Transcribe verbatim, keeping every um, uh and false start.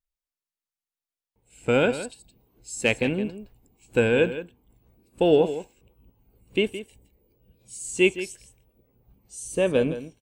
first, second, third, fourth, fifth, sixth, seventh,